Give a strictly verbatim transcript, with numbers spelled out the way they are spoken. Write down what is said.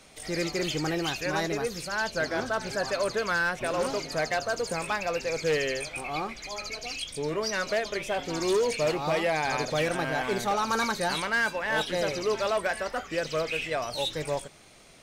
Kirim-kirim di mana ini Mas? Kirim, kirim mas? Bisa Jakarta, hmm? Bisa C O D Mas. Kalau hmm? untuk Jakarta itu gampang kalau C O D. Uh-huh. Buru nyampe periksa dulu, baru uh-huh. bayar. Baru bayar Mas ya. Insya Allah amanah Mas ya. Amanah, pokoknya okay. Periksa dulu. Kalau nggak cocok biar bawa ke kios. Oke, okay, bawa ke